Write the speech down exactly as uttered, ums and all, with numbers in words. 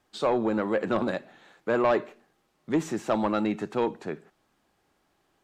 soul winner written on it. They're like, this is someone I need to talk to.